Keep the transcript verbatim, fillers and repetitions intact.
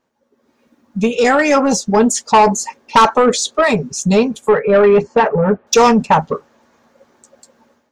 The area was once called Capper Springs, named for area settler John Capper.